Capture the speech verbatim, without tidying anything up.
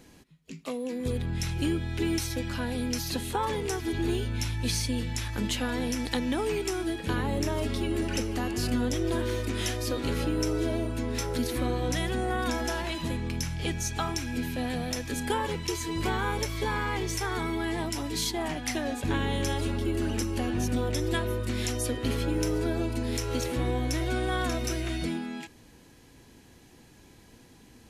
Oh, would you be so kind as to fall in love with me? You see, I'm trying. I know you know that I like you, but that's not enough. So if you will, please fall in love. I think it's only fair. There's gotta be some butterflies somewhere I wanna share. Cause I like you, but that's not enough. So if you will, please fall in love with me.